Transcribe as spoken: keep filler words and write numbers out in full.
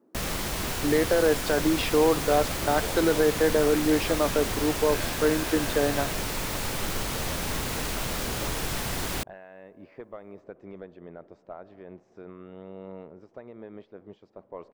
Later, a study showed the accelerated evolution of a group of strains in China. I chyba niestety nie będziemy na to stać, więc um, zostaniemy, myślę, w mistrzostwach Polski.